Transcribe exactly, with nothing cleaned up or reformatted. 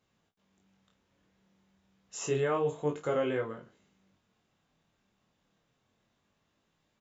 сериал ход королевы